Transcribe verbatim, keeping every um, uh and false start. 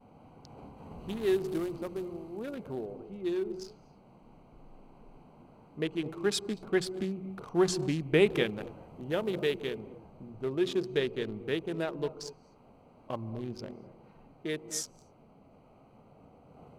He is doing something really cool. He is making crispy, crispy, crispy bacon. Yummy bacon, delicious bacon, bacon that looks amazing. It's